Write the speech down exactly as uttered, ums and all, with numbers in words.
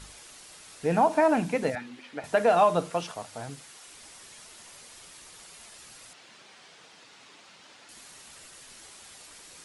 لان هو فعلا كده يعني، مش محتاجه اقعد اتفشخر، فاهم؟